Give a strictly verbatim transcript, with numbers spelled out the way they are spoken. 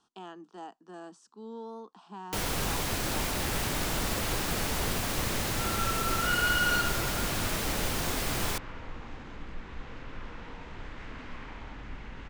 and that the school had...